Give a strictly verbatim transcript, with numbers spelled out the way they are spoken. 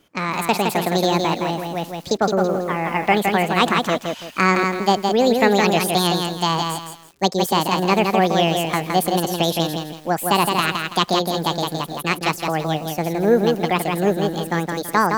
uh, especially on social media, but with, with people who are, are Bernie supporters that I talk to, um, that really firmly understand that, like you said, another four years of this administration will set us back decades and decades and decades, not just four years. So the movement, the progressive movement, is going to be stalled.